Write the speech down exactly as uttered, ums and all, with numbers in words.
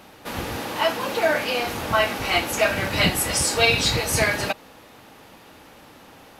I wonder if Mike Pence, Governor Pence, assuaged concerns about